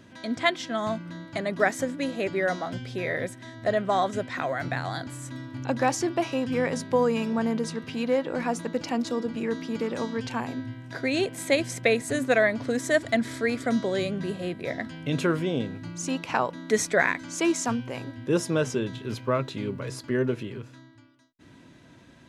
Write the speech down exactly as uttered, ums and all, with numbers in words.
intentional, and aggressive behavior among peers that involves a power imbalance. Aggressive behavior is bullying when it is repeated or has the potential to be repeated over time. Create safe spaces that are inclusive and free from bullying behavior. Intervene. Seek help. Distract. Say something. This message is brought to you by Spirit of Youth.